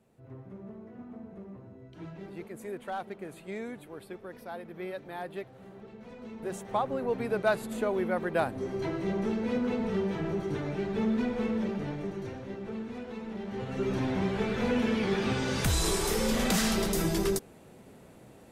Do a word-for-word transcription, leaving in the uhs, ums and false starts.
As you can see, the traffic is huge. We're super excited to be at Magic. This probably will be the best show we've ever done.